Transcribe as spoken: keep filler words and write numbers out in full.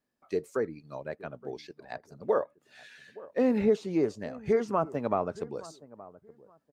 Dead Freddy and all that kind of bullshit that happens in the world. And here she is now. Here's my thing about Alexa Bliss.